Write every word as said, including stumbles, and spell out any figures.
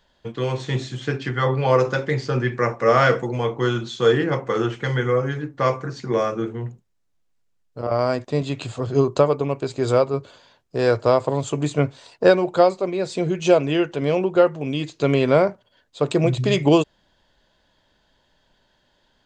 Então, assim, se você tiver alguma hora até pensando em ir para a praia, por alguma coisa disso aí, rapaz, acho que é melhor evitar para esse lado, viu? Ah, entendi que foi- eu tava dando uma pesquisada, é, tava falando sobre isso mesmo. É, no caso também, assim, o Rio de Janeiro também é um lugar bonito também, né? Só que é muito Uhum. perigoso.